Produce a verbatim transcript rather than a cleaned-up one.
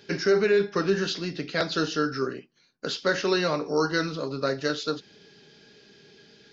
contributed prodigiously to cancer surgery, especially on organs of the digestive system.